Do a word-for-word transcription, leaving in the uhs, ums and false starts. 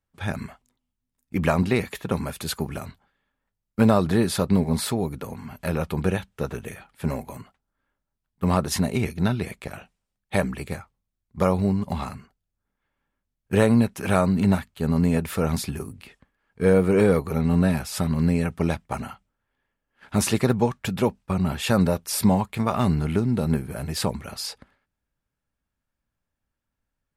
hem. Ibland lekte de efter skolan, men aldrig så att någon såg dem eller att de berättade det för någon. De hade sina egna lekar, hemliga, bara hon och han. Regnet rann i nacken och ned för hans lugg, över ögonen och näsan och ner på läpparna. Han slickade bort dropparna, kände att smaken var annorlunda nu än i somras.